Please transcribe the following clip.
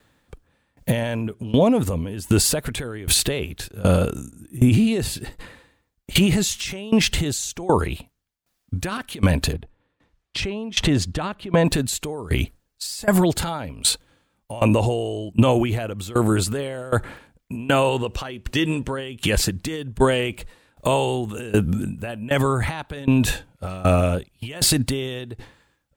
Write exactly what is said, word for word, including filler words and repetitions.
And one of them is the Secretary of State. Uh, he is he has changed his story, documented, changed his documented story several times on the whole, no, we had observers there. No, the pipe didn't break. Yes, it did break. Oh, the, that never happened. Uh, yes, it did.